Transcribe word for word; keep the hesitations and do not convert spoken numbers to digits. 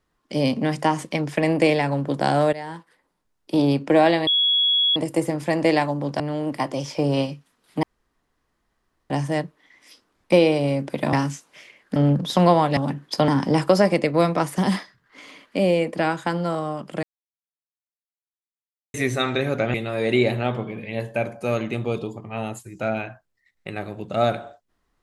eh, no estás enfrente de la computadora y probablemente estés enfrente de la computadora, nunca te llegue nada para hacer. Eh, pero las- mm, son como la- bueno, son nada, las cosas que te pueden pasar eh, trabajando. Sí, son riesgos también que no deberías, ¿no? Porque deberías estar todo el tiempo de tu jornada sentada en la computadora.